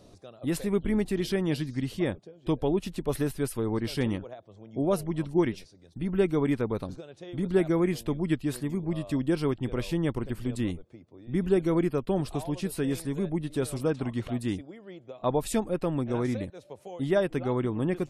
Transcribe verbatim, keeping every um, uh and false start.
Если вы примете решение жить в грехе, то получите последствия своего решения. У вас будет горечь. Библия говорит об этом. Библия говорит, что будет, если вы будете удерживать непрощение против людей. Библия говорит о том, что случится, если вы будете осуждать других людей. Обо всем этом мы говорили. И я это говорил, но некоторые